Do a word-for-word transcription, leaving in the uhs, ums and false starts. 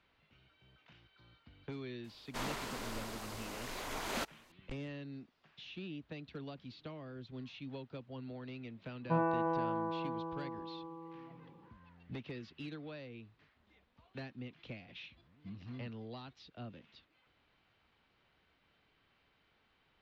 who is significantly younger than he is. And she thanked her lucky stars when she woke up one morning and found out that um, she was preggers. Because either way, that meant cash. Mm-hmm. And lots of it.